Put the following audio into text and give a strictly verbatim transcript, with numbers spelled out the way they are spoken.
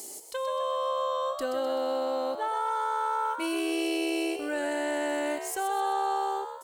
Do, do, la, mi, re, sol.